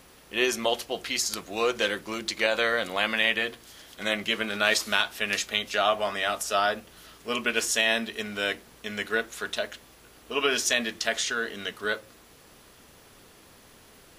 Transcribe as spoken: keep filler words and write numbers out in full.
It is multiple pieces of wood that are glued together and laminated and then given a nice matte finish paint job on the outside. A little bit of sand in the in the grip for tech, a little bit of sanded texture in the grip.